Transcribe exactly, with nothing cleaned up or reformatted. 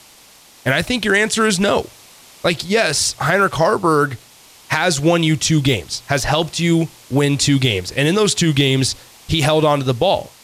And I think your answer is no. Like, yes, Heinrich Haarberg has won you two games, has helped you win two games. And in those two games, he held onto the ball.